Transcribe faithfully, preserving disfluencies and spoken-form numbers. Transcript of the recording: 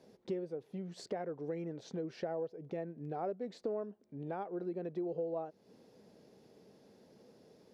Gave us a few scattered rain and snow showers. Again, not a big storm, not really going to do a whole lot.